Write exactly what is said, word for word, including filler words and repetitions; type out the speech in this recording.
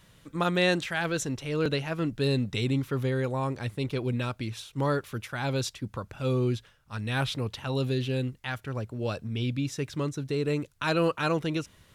My man Travis and Taylor, they haven't been dating for very long. I think it would not be smart for Travis to propose on national television after like what, maybe six months of dating. I don't I don't think it's